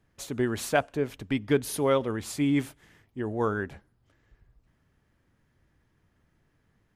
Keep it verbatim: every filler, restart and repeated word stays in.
to be receptive, to be good soil, to receive your word.